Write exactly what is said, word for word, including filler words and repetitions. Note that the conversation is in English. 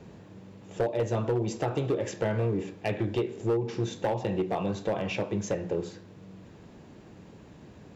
For example, we're starting to experiment with aggregate flow through stores and department stores and shopping centers.